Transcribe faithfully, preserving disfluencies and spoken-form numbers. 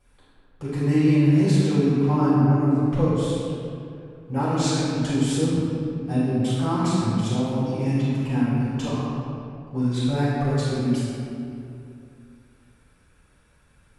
The Canadian hastily climbed one of the posts, not a second too soon, and ensconced himself on the edge of the canopy top, with his back pressed against it.